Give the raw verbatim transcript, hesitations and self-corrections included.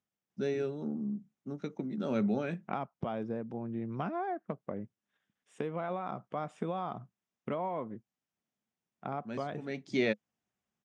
Daí eu nunca comi, não. É bom, é? Rapaz, é bom demais, papai. Você vai lá, passe lá, prove. Mas Rapaz, como é que é?